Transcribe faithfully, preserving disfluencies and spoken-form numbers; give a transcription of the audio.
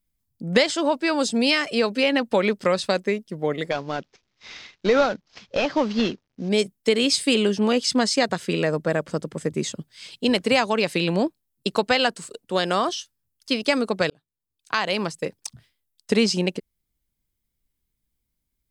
Δεν σου έχω πει όμως μία η οποία είναι πολύ πρόσφατη και πολύ γαμάτη. Λοιπόν, έχω βγει με τρεις φίλους μου. Έχει σημασία τα φύλλα εδώ πέρα που θα τοποθετήσω. Είναι τρία αγόρια φίλοι μου, η κοπέλα του, του ενός και η δικιά μου η κοπέλα. Άρα είμαστε τρεις γυναίκες.